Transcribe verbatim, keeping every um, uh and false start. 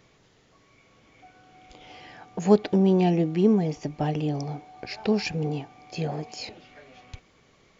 Вот у меня любимая заболела, что же мне делать?